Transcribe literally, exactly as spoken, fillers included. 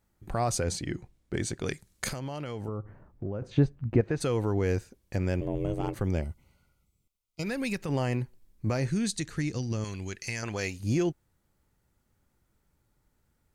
process you, basically. Come on over. Let's just get this over with, and then we'll move on from there. And then we get the line, by whose decree alone would Anwei yield